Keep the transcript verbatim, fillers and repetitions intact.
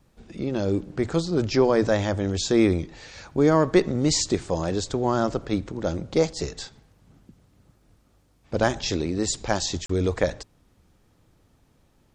You know, because of the joy they have in receiving it, we are a bit mystified as to why other people don't get it. But actually, this passage we look at